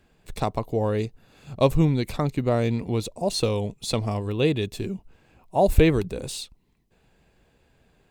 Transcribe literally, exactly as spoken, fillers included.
Kapakwari, of whom the concubine was also somehow related to, all favored this.